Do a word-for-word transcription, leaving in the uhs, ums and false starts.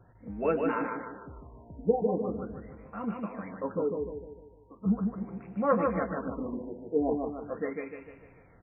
Was not. I'm sorry. Okay. Marvin kept up with me. Okay.